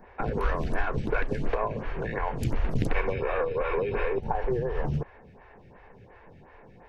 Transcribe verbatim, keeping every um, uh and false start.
I will have second thoughts now. And then, uh, I hear you.